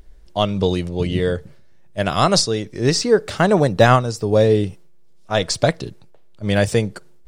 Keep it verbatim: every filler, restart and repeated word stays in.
unbelievable year. And honestly, this year kind of went down as the way I expected. I mean, I think